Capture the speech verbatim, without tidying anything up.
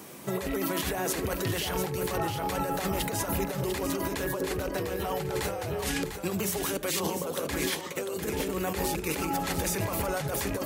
Me invejasse pra te deixar motivado. Chamalha da mesca, essa vida do outro que deve te dar também lá um bocado. Não bifo rap, não rouba tapete. Eu não termino na música hit. Desce pra falar da vida,